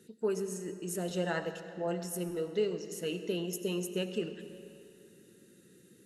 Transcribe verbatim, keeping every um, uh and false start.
Tipo, coisa ex- exagerada que tu olha e dizer, meu Deus, isso aí tem isso, tem isso, tem aquilo.